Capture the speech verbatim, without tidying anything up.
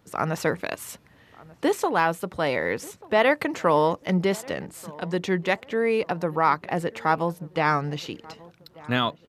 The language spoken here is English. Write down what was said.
on the surface. This allows the players better control and distance of the trajectory of the rock as it travels down the sheet. Now,